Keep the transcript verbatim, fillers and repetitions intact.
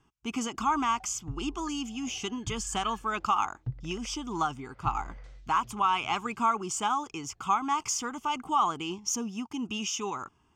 Because at CarMax, we believe you shouldn't just settle for a car. You should love your car. That's why every car we sell is CarMax certified quality, so you can be sure.